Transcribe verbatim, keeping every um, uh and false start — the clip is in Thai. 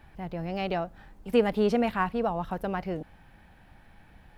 แต่เดี๋ยวยังไงเดี๋ยวอีกสิบนาทีใช่ไหมคะพี่บอกว่าเขาจะมาถึง